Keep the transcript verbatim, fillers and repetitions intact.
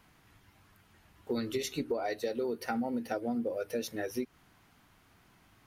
گنجشکی با عجله و تمام توان به آتش نزدیک